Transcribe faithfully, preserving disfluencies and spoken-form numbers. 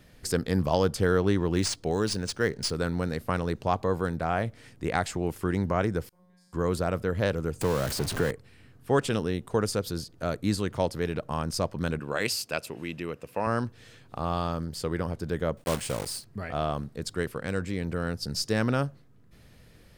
them involuntarily release spores, and it's great. And so then when they finally plop over and die, the actual fruiting body, the f- grows out of their head or their thorax. It's great. Fortunately, cordyceps is uh, easily cultivated on supplemented rice. That's what we do at the farm. Um, so we don't have to dig up bug shells. Right. Um, it's great for energy, endurance, and stamina.